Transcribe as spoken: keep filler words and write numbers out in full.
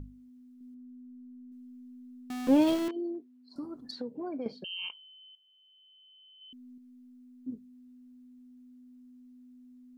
ええ、そうだ、すごいです。うん。